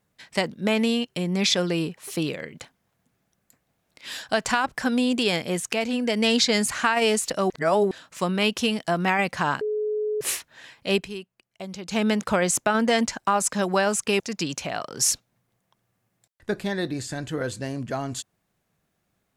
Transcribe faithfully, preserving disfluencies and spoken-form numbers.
that many initially feared. A top comedian is getting the nation's highest award for making America. A P entertainment correspondent Oscar Wells gave the details. The Kennedy Center has named Jon